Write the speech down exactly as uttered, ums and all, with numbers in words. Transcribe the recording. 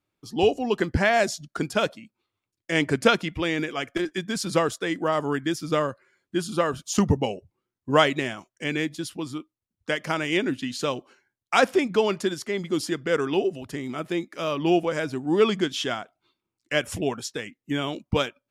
Louisville looking past Kentucky, and Kentucky playing it like this, this is our state rivalry. This is our this is our Super Bowl right now, and it just was a, that kind of energy. So I think going to this game, you're going to see a better Louisville team. I think uh, Louisville has a really good shot at Florida State, you know, but